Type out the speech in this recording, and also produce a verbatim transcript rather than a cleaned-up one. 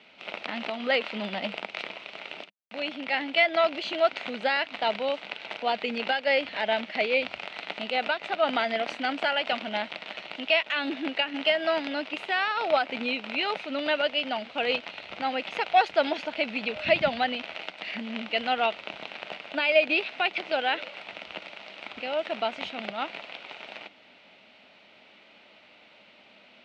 Ang kong lay funong na eh. Bui hingga hingga nog bisingo tujak tabo watini bagai aram khaye. Hingga baksa ba manirok snam salai tongkhana. Hingga ang hingga hingga nong no kisa watini view funong na bagai nong khori. Nong bai kisa kosto mosto khe video khai jong mani. Hingga norok nai lay di pai thak jora. Hingga ka basi song no.